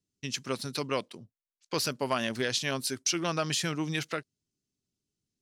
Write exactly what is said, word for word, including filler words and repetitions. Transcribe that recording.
pięć procent obrotu. W postępowaniach wyjaśniających przyglądamy się również praktyce